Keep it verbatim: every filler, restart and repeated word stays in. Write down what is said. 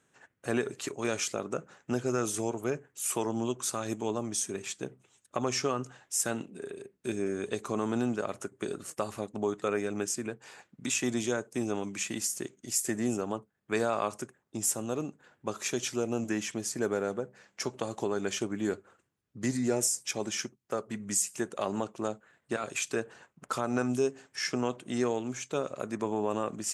Hele ki o yaşlarda ne kadar zor ve sorumluluk sahibi olan bir süreçti. Ama şu an sen e, e, ekonominin de artık bir- daha farklı boyutlara gelmesiyle bir şey rica ettiğin zaman, bir şey iste, istediğin zaman veya artık insanların bakış açılarının değişmesiyle beraber çok daha kolaylaşabiliyor. Bir yaz çalışıp da bir bisiklet almakla, ya işte karnemde şu not iyi olmuş da hadi baba bana bisiklet